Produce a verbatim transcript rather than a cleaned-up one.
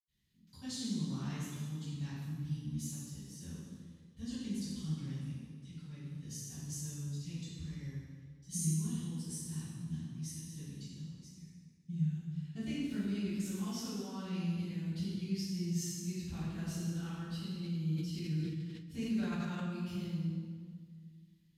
Questioning the lies that hold you back from being receptive. So those are things to ponder, I think, take away from this episode, to take to prayer, to see what holds us back from that receptivity to the Holy Spirit. Yeah. I think for me, because I'm also wanting, you know, to use these, these podcasts as an opportunity to think about how we can